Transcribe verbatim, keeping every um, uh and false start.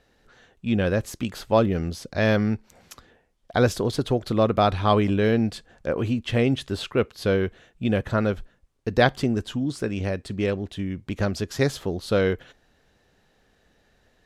you know, that speaks volumes. Um, Alistair also talked a lot about how he learned, uh, or he changed the script. So, you know, kind of adapting the tools that he had to be able to become successful. So